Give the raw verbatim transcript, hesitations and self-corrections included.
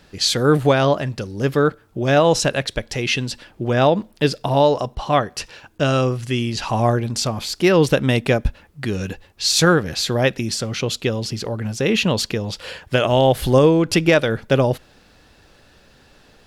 They serve well and deliver well, set expectations well, is all a part of these hard and soft skills that make up good service, right? These social skills, these organizational skills that all flow together, that all